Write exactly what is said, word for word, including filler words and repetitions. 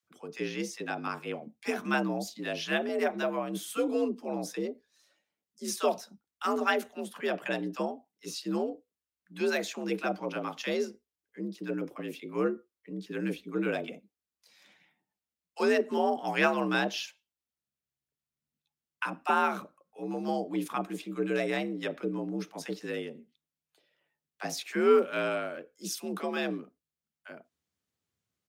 Protégé, c'est la marée en permanence. Il n'a jamais l'air d'avoir une seconde pour lancer. Ils sortent un drive construit après la mi-temps. Et sinon, deux actions d'éclat pour Ja'Marr Chase. Une qui donne le premier field goal, une qui donne le field goal de la game. Honnêtement, en regardant le match, à part au moment où il frappe le field goal de la gagne, il y a peu de moments où je pensais qu'ils allaient gagner. Parce que euh, ils sont quand même euh,